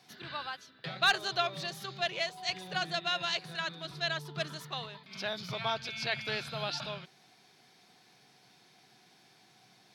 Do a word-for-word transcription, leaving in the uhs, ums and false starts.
spróbować. Bardzo dobrze, super jest, ekstra zabawa, ekstra atmosfera, super zespoły. Chciałem zobaczyć, jak to jest na masztowie.